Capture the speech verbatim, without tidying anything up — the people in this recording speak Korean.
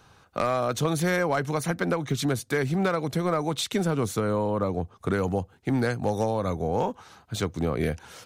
아, 전세 와이프가 살 뺀다고 결심했을 때 힘내라고 퇴근하고 치킨 사줬어요. 라고. 그래요, 뭐, 힘내, 먹어. 라고 하셨군요. 예.